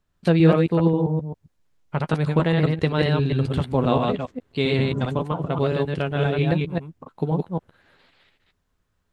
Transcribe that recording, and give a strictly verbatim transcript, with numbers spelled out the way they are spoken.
Había visto harta mejora en el tema de, de los transbordadores, que es una forma para poder entrar a la isla como